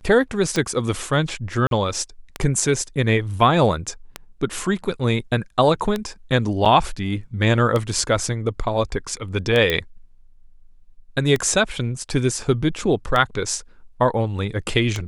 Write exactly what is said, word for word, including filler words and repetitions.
Characteristics of the French journalist consist in a violent, but frequently an eloquent and lofty manner of discussing the politics of the day, and the exceptions to this habitual practice are only occasional.